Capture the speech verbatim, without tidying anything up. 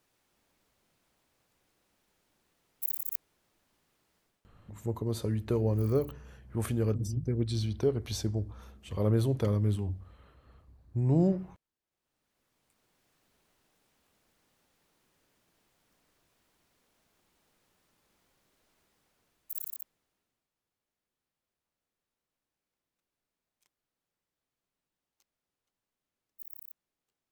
Ils vont commencer à huit heures ou à neuf heures, ils vont finir à Mhm. dix-sept heures ou dix-huit heures, et puis c'est bon. Genre à la maison, t'es à la maison. Nous,